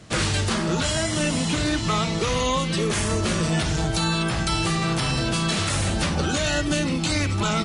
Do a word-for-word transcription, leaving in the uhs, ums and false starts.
Let them keep on going to the end. Let them keep on